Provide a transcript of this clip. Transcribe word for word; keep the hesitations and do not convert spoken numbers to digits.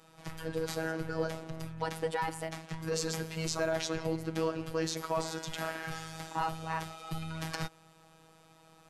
Into the center of the billet. What's the drive stick? This is the piece that actually holds the billet in place and causes it to turn. Off left.